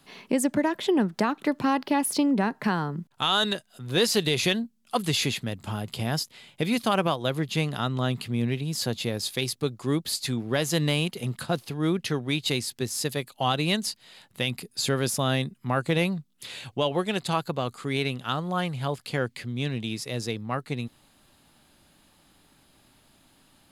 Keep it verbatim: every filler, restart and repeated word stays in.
is a production of D R podcasting dot com. On this edition of the SHSMD podcast, have you thought about leveraging online communities such as Facebook groups to resonate and cut through to reach a specific audience? Think service line marketing. Well, we're going to talk about creating online healthcare communities as a marketing